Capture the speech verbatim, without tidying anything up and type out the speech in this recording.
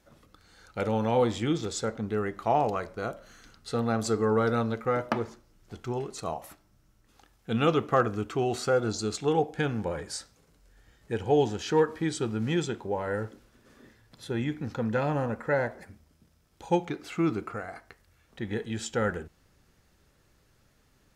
I don't always use a secondary caul like that. Sometimes I go right on the crack with the tool itself. Another part of the tool set is this little pin vise. It holds a short piece of the music wire, so you can come down on a crack and poke it through the crack to get you started.